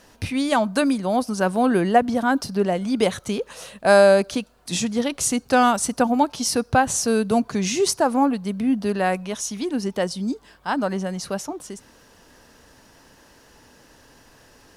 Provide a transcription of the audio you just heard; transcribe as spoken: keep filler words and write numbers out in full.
Puis en deux mille onze, nous avons Le Labyrinthe de la liberté, euh, qui est, je dirais que c'est un, c'est un roman qui se passe euh, donc juste avant le début de la guerre civile aux États-Unis, hein, dans les années soixante. C'est